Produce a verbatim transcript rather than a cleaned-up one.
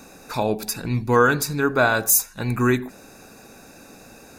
coped and burnt in their beds, and Greek